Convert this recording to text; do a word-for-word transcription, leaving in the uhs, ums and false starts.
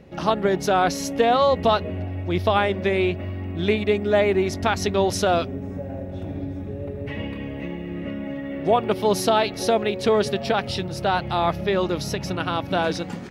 Hundreds are still, but we find the leading ladies passing also. Wonderful sight, so many tourist attractions that are filled of six and a half thousand.